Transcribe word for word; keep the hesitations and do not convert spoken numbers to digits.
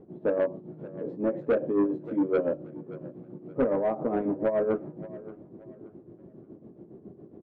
So this next step is to uh, put our lock line in water.